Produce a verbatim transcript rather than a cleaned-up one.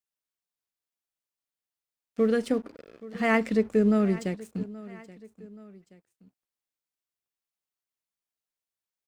Burada çok hayal kırıklığına uğrayacaksın.